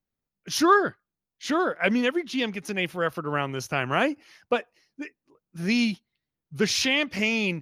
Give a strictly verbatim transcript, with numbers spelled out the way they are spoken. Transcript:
Sure. Sure. I mean, every G M gets an A for effort around this time, right? But the, the, the champagne